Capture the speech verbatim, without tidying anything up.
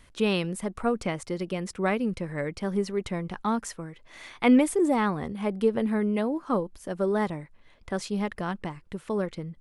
James had protested against writing to her till his return to Oxford, and Missus Allen had given her no hopes of a letter till she had got back to Fullerton.